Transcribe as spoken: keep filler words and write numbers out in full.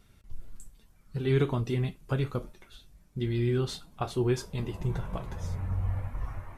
El libro contiene varios capítulos, divididos a su vez en distintas partes.